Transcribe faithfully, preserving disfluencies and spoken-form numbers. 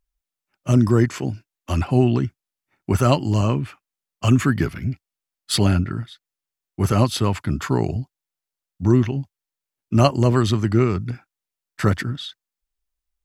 ungrateful, unholy, without love, unforgiving, slanderous, without self-control, brutal, not lovers of the good, treacherous,